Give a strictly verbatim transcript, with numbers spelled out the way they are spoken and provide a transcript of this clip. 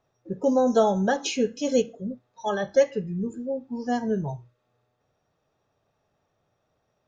Le commandant Mathieu Kérékou prend la tête du nouveau gouvernement.